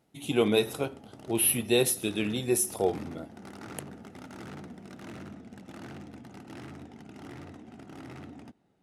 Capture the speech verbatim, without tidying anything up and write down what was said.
huit kilomètres au sud-est de Lillestrøm.